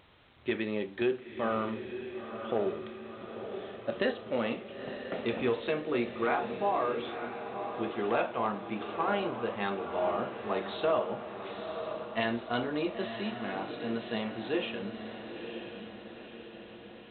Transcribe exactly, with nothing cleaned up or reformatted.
giving it a good firm hold. At this point, if you'll simply grab the bars with your left arm behind the handlebar, like so, and underneath the seat mast in the same position,